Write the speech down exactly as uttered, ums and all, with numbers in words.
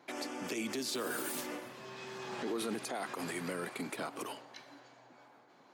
they deserve. It was an attack on the American Capitol.